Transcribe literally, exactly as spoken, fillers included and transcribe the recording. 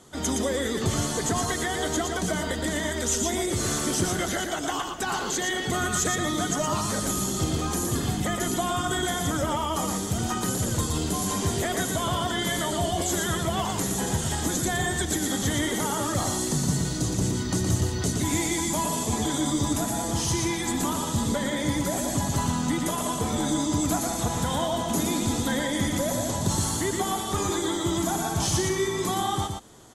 To wait, the drum began to jump, the band began to swing. You should have heard the knocked out jailbird sing, let's rock. Everybody, let's rock. Everybody in the whole city rock. We're dancing to the J-High rock. Bebop balloon, she's my baby. Bebop balloon, don't we, baby? Bebop balloon, she's my